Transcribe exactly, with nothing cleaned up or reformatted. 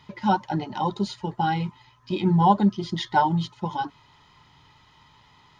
Eckhart an den Autos vorbei, die im morgendlichen Stau nicht voran.